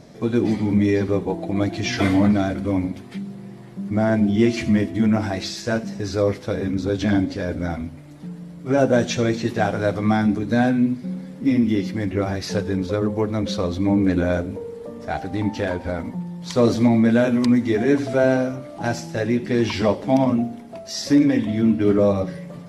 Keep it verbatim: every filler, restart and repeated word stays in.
خود ارومیه و با کمک شما مردم من یک میلیون و هشتصد هزار تا امضا جمع کردم و بچه‌هایی که دغدغه‌مند بودن این یک میلیون و هشتصد امضا رو بردم سازمان ملل تقدیم کردم. سازمان ملل اونو گرفت و از طریق ژاپن سه میلیون دلار